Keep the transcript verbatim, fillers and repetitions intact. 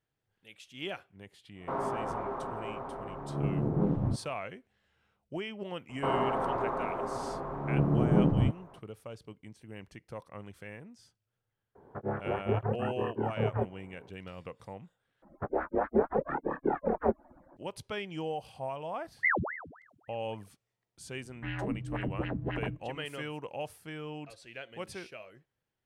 Next year. Next year, season twenty twenty-two. So, we want you to contact us at Way Out Wing, Twitter, Facebook, Instagram, TikTok, OnlyFans, uh, or wayoutthewing at gmail dot com. What's been your highlight of season twenty twenty-one? But on field, off field. Oh, so you don't mean What's the it? show?